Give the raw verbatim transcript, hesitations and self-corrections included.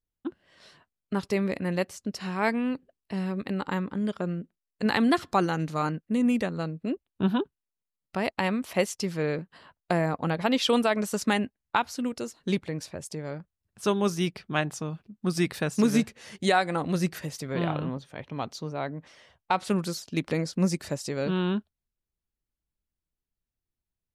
nachdem wir in den letzten Tagen ähm, in einem anderen, in einem Nachbarland waren, in den Niederlanden, mhm. bei einem Festival. Äh, und da kann ich schon sagen, das ist mein absolutes Lieblingsfestival. So Musik, meinst du? Musikfestival. Musik, ja genau, Musikfestival, mhm. ja, das muss ich vielleicht nochmal dazu sagen. Absolutes Lieblingsmusikfestival. Mhm.